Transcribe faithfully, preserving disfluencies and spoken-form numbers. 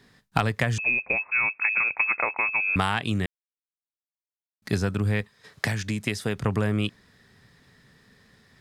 ale každý má iné. Za druhé, každý tie svoje problémy